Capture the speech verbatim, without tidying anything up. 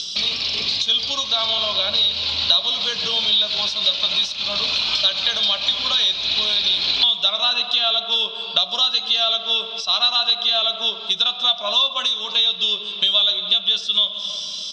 చెల్పూరు గ్రామంలో కానీ double bedroom ఇళ్ళ కోసం దత్తత తీసుకున్నాడు. కట్టెడు మట్టి కూడా ఎత్తిపోయి ధన రాజకీయాలకు, డబ్బు రాజకీయాలకు, సారా రాజకీయాలకు ఇతరత్ర ప్రలోభపడి ఓటేయొద్దు. మేము వాళ్ళ విజ్ఞప్తి చేస్తున్నాం.